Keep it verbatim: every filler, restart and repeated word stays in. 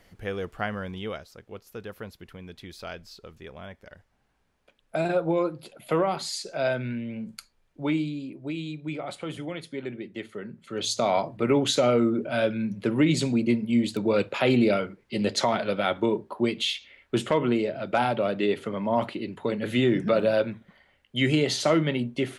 paleo primer in the U S? Like, what's the difference between the two sides of the Atlantic there? Uh, well, for us, um, we, we, we, I suppose we wanted to be a little bit different for a start, but also um, the reason we didn't use the word paleo in the title of our book, which was probably a bad idea from a marketing point of view, but um, you hear so many different